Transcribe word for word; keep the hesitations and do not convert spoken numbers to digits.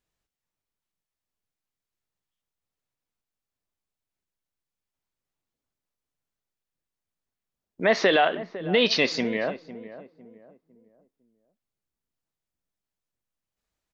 Mesela ne içine sinmiyor?